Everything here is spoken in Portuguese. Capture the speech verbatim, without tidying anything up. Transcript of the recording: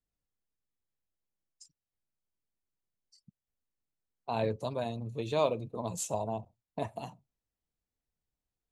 Ah, eu também. Não vejo a hora de começar, né?